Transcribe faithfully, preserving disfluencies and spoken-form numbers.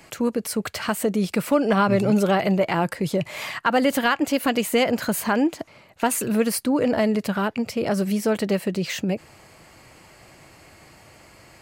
Literaturbezug-Tasse, die ich gefunden habe mhm. in unserer N D R-Küche. Aber Literatentee fand ich sehr interessant. Was würdest du in einen Literatentee, also wie sollte der für dich schmecken?